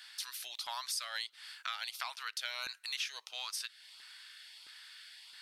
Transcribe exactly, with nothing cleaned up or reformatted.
from full time, sorry, uh, and he failed to return. Initial reports said